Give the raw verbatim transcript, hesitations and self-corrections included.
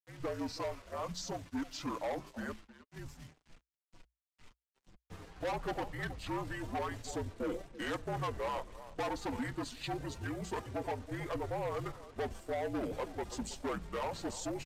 There is some handsome picture out there. Mga kapatid, Joey Wrightson po. Eto na nga. Para sa latest showbiz news at iba pang di alaman, mag-follow at mag-subscribe na sa social